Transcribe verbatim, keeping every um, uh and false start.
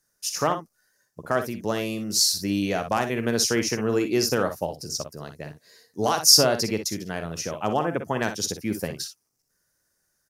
Trump. McCarthy blames the uh, Biden administration. Really, is there a fault in something like that? Lots uh, to get to tonight on the show. I wanted to point out just a few things.